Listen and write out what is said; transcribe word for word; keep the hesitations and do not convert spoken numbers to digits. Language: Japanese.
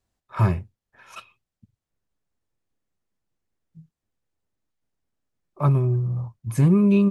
はい。あの、前輪